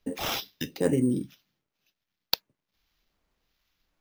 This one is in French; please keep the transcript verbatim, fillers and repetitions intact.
Academy.